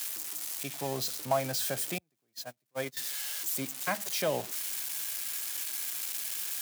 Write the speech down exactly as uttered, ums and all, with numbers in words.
equals minus fifteen degrees centigrade. The actual